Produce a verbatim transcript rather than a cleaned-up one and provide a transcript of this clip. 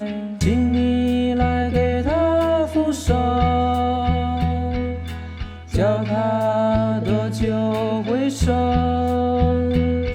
请你来给他扶手，叫他多久回首。